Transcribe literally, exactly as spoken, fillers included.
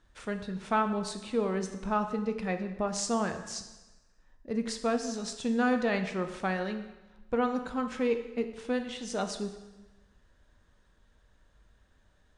different and far more secure is the path indicated by science. It exposes us to no danger of failing, but on the contrary, it furnishes us with